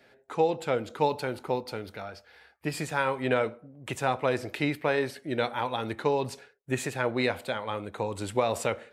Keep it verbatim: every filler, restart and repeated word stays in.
chord tones, chord tones, chord tones, guys. This is how, you know, guitar players and keys players, you know, outline the chords. This is how we have to outline the chords as well. So